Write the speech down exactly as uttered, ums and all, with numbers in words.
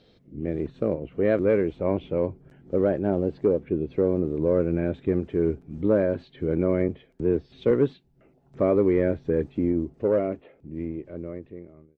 many souls. We have letters also, but right now let's go up to the throne of the Lord and ask him to bless, to anoint this service. Father, we ask that you pour out the anointing on